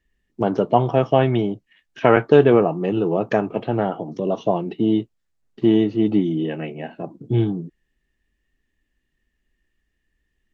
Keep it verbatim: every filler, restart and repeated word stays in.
มันจะต้องค่อยๆมี character development หรือว่าการพัฒนาของตัวละครที่ที่ที่ดีอะไรเงี้ยครับอืม